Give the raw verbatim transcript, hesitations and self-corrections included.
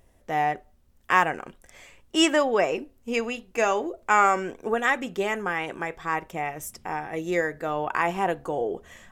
that, I don't know. Either way, here we go. Um, when I began my, my podcast uh, a year ago, I had a goal